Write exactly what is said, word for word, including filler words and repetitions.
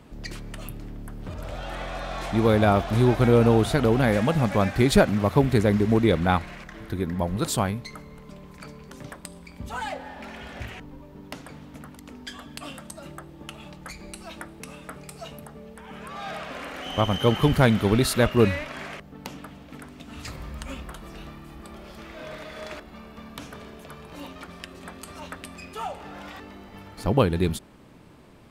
Như vậy là Hugo Condiano set đấu này đã mất hoàn toàn thế trận và không thể giành được một điểm nào. Thực hiện bóng rất xoáy. Và phản công không thành của Willis Lebrun. sáu bảy là điểm.